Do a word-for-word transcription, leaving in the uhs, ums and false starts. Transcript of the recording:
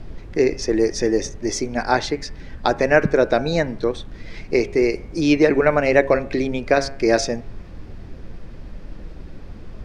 eh, se, le, se les designa AYEX, a tener tratamientos este, y de alguna manera con clínicas que hacen